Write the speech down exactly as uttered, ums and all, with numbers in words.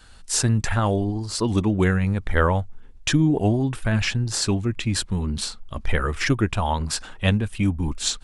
and towels, a little wearing apparel, two old-fashioned silver teaspoons, a pair of sugar tongs, and a few boots.